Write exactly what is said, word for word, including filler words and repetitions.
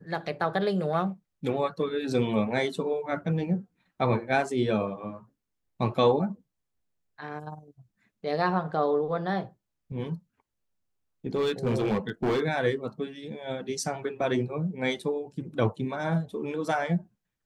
là cái tàu Cát Linh đúng không? Đúng rồi, tôi dừng ở ngay chỗ ga Cát Linh á. À phải ga gì ở Hoàng Cầu á. À, để ga Hoàng Cầu luôn đấy. Ừ. Thì tôi thường dừng Ồ, ở cái cuối ga đấy và tôi đi, ờ, đi sang bên Ba Đình thôi, ngay chỗ kim, đầu Kim Mã, chỗ Liễu Giai á.